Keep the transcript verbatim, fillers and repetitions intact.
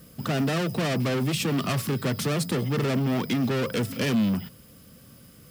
mkandao kwa Biovision Africa Trust of Burramu Ingo F M